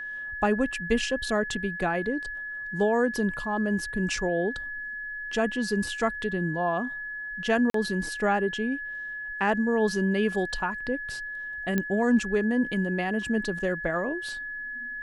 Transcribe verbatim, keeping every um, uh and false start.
by which bishops are to be guided, lords and commons controlled, judges instructed in law, generals in strategy, admirals in naval tactics, and orange women in the management of their barrows?